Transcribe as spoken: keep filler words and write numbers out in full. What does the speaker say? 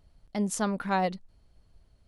And some cried,